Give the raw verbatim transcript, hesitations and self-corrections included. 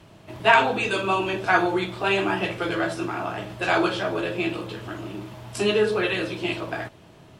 That will be the moment I will replay in my head for the rest of my life that I wish I would have handled differently. And it is what it is. You can't go back.